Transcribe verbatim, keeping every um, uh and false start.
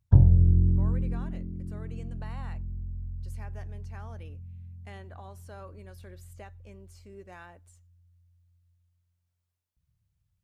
You've already got it. It's already in the bag. Just have that mentality. And also, you know, sort of step into that